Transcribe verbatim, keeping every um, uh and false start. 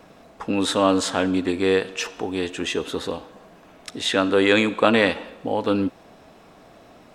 풍성한 삶이 되게 축복해 주시옵소서. 이 시간도 영육간의 모든